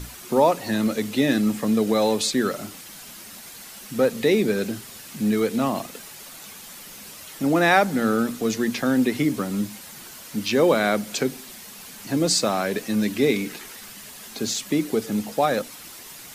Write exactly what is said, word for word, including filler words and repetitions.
brought him again from the well of Sirah. But David knew it not. And when Abner was returned to Hebron, Joab took him aside in the gate to speak with him quietly.